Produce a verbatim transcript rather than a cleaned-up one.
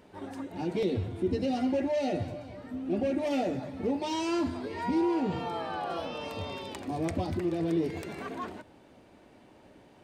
Okey, kita tengok nombor dua. Nombor dua, Rumah Biru. Mak bapak semua dah balik.